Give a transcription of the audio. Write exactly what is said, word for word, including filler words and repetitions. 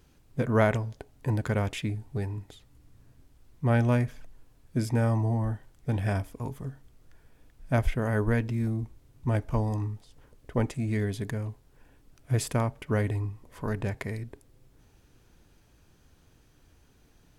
that rattled in the Karachi winds. My life is now more than half over. After I read you my poems twenty years ago, I stopped writing for a decade.